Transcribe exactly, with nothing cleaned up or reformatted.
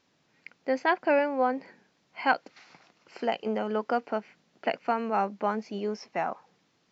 the south Korean won held flat in the local perf platform while Bond yields fell